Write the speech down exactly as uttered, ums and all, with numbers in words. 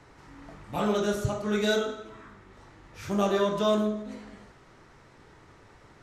বাংলাদেশ ছাত্রলীগের সোনালী অর্জন